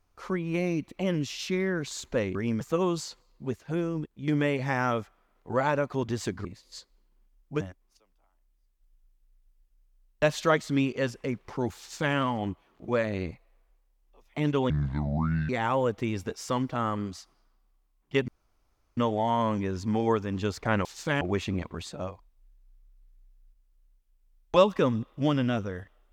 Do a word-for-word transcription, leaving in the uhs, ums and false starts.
create and share space with those with whom you may have radical disagreements with. That strikes me as a profound way of handling the realities that sometimes getting along is more than just kind of wishing it were so. Welcome one another